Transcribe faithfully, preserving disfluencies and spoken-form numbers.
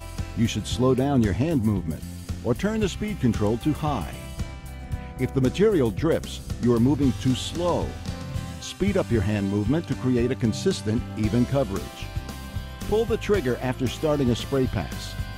You should slow down your hand movement or turn the speed control to high. If the material drips, you are moving too slow. Speed up your hand movement to create a consistent, even coverage. Pull the trigger after starting a spray pass.